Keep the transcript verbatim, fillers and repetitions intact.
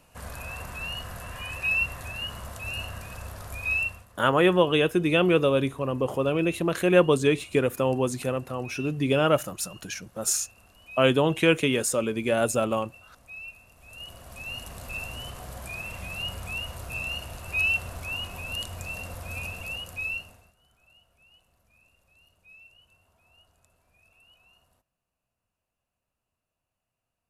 اما یه واقعیت دیگه هم یادآوری کنم به خودم اینه که من خیلی از بازیایی که گرفتم و بازی کردم تموم شده دیگه نرفتم سمتشون. پس I don't care که یه سال دیگه از الان